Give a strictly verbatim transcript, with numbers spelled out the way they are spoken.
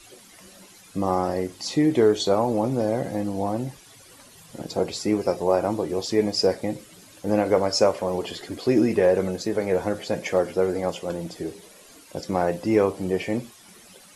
my two Duracell, one there and one, it's hard to see without the light on, but you'll see it in a second. And then I've got my cell phone, which is completely dead. I'm going to see if I can get one hundred percent charge with everything else running too. That's my ideal condition.